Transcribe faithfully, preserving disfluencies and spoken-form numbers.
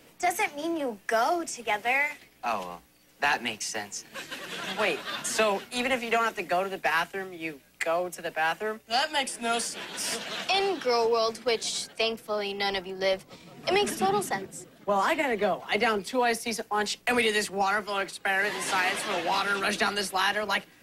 Doesn't mean you go together. Oh, well, that makes sense. Wait, so even if you don't have to go to the bathroom, you go to the bathroom? That makes no sense. In Girl World, which thankfully none of you live, it makes total sense. Well, I gotta go. I downed two iced teas at lunch, and we did this water flow experiment in science where water rushed down this ladder like